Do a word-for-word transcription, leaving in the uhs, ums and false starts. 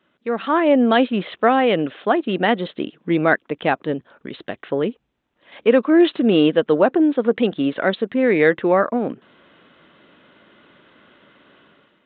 "Your high and mighty, spry and flighty Majesty," remarked the captain respectfully, "it occurs to me that the weapons of the Pinkies are superior to our own."